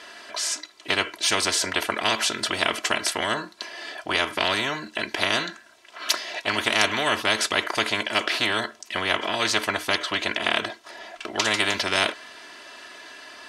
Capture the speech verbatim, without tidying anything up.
It shows us some different options. We have transform, we have volume and pan, and we can add more effects by clicking up here, and we have all these different effects we can add. But we're going to get into that